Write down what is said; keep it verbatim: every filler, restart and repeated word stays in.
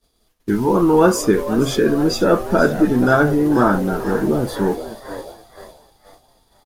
Yvonne Uwase, umusheri mushya wa Padiri Nahimana bari basohokanye.